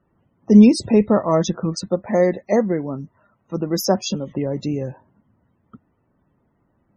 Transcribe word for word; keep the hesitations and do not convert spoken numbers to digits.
The newspaper articles have prepared everyone for the reception of the idea.